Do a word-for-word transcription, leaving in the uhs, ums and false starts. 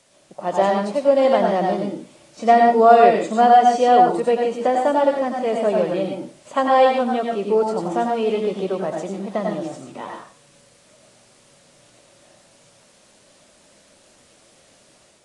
가장 최근의 만남은 지난 구월 중앙아시아 우즈베키스탄 사마르칸트에서 열린 상하이 협력기구 정상회의를 계기로 가진 회담이었습니다.